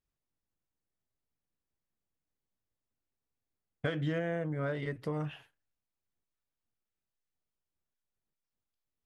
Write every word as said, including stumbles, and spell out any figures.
Très bien, Muraille, et toi?